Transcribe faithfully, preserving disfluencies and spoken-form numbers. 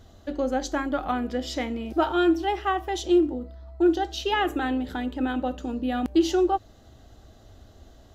گذاشتند و آندره شنید و آندره حرفش این بود: اونجا چی از من میخواین که من با تون بیام؟ ایشون گفت